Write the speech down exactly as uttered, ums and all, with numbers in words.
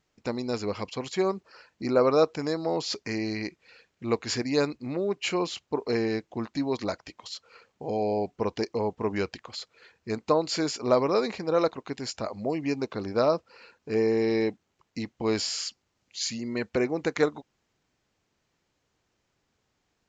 vitaminas de baja absorción, y la verdad tenemos eh, lo que serían muchos eh, cultivos lácticos o, prote o probióticos. Entonces, la verdad en general la croqueta está muy bien de calidad, eh, y pues si me pregunta que algo